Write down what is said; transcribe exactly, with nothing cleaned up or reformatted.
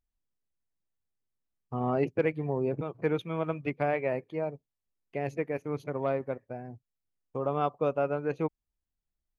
हाँ इस तरह की मूवी है। तो फिर उसमें मतलब दिखाया गया है कि यार कैसे कैसे वो सरवाइव करता है। थोड़ा मैं आपको बताता हूँ, जैसे